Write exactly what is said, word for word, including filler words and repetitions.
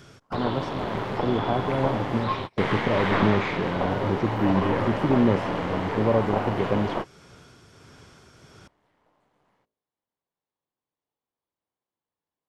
انا بسمع اي حاجه بتناقش فكره او بتناقش آه، بتدي بتفيد الناس، يعني مش مجرد واحد بيغني.